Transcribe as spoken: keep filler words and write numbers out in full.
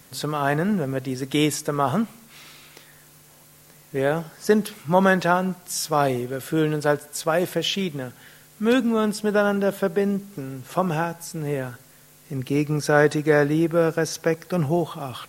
Zum einen, wenn wir diese Geste machen, wir sind momentan zwei, wir fühlen uns als zwei verschiedene. Mögen wir uns miteinander verbinden, vom Herzen her, in gegenseitiger Liebe, Respekt und Hochachtung.